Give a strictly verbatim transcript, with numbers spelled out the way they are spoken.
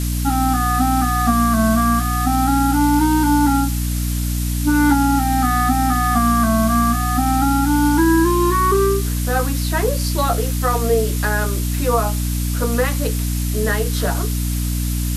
So we've changed slightly from the um, pure chromatic nature